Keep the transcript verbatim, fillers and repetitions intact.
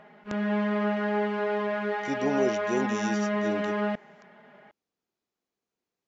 Ты думаешь, деньги есть деньги?